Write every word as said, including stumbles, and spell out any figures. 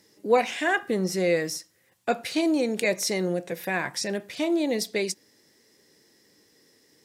what happens is opinion gets in with the facts, and opinion is based